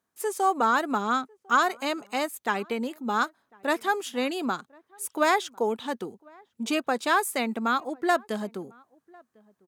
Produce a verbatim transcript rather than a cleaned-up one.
ઓગણીસસો બારમાં, આરએમએસ ટાઇટેનિકમાં પ્રથમ શ્રેણીમાં સ્ક્વેશ કોર્ટ હતું, જે પચાસ સેન્ટમાં ઉપલબ્ધ હતું.